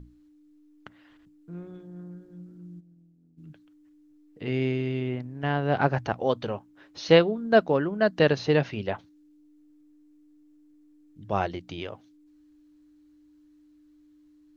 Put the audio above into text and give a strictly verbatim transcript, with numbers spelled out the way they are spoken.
Mm, eh, nada, acá está, otro. Segunda columna, tercera fila. Vale, tío.